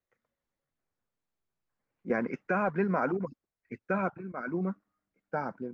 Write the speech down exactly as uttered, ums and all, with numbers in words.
يعني التعب للمعلومه، التعب للمعلومه التعب